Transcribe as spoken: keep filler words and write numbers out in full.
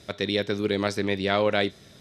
batería te dure más de media hora y